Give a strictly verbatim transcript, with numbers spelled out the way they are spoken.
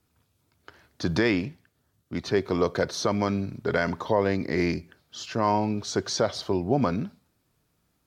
Today, we take a look at someone that I'm calling a strong, successful woman